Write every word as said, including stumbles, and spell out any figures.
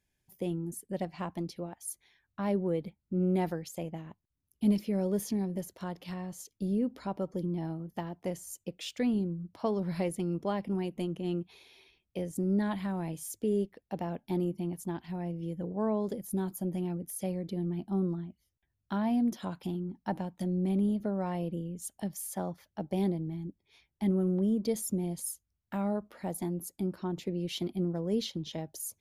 things that have happened to us. I would never say that. And if you're a listener of this podcast, you probably know that this extreme, polarizing, black and white thinking is not how I speak about anything. It's not how I view the world. It's not something I would say or do in my own life. I am talking about the many varieties of self-abandonment, and when we dismiss our presence and contribution in relationships